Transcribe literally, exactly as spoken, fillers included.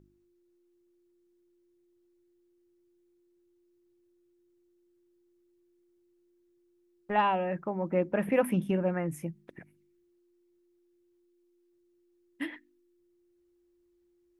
Claro, es como que prefiero fingir demencia.